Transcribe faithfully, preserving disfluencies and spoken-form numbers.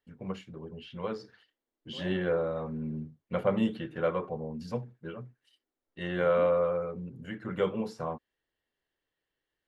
Du coup, moi, je suis d'origine chinoise. Ouais. J'ai euh, ma famille qui était là-bas pendant dix ans déjà. Et Mhm. euh, vu que le Gabon, c'est un